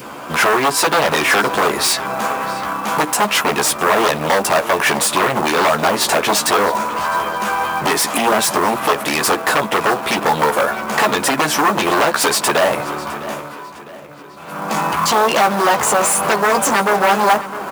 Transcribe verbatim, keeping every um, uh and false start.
Julia sedan is sure to please. The touchscreen display and multi-function steering wheel are nice touches too. This E S three fifty is a comfortable people mover. Come and see this roomy Lexus today. J M Lexus, the world's number one Lexus.